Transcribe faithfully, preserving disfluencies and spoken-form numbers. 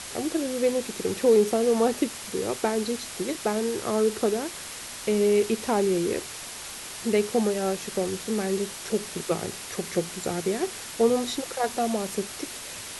Ama tabii bu benim fikrim. Çoğu insan romantik buluyor. Bence hiç değil. Ben Avrupa'da e, İtalya'yı, Como'ya aşık olmuştum. Bence çok güzel. Çok çok güzel bir yer. Onun dışında Prag'dan bahsettik.